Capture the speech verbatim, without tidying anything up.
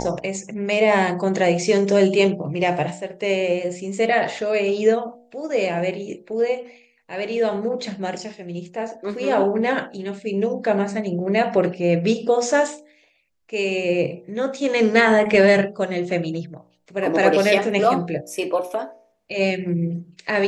Eso es mera contradicción todo el tiempo. Mira, para serte sincera, yo he ido, pude haber, i- pude haber ido a muchas marchas feministas, fui a Ujú. una y no fui nunca más a ninguna porque vi cosas que no tienen nada que ver con el feminismo. Para, Como para por ponerte un ejemplo, ejemplo, sí, porfa. em, había